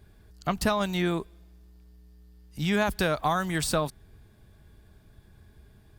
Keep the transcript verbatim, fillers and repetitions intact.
I'm telling you, you have to arm yourself